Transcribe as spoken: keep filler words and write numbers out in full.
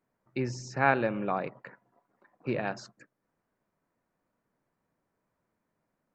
"Is Salem like?" he asked.